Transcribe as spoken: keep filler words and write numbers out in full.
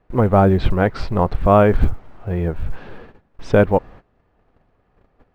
my values from x, zero to five. I have said what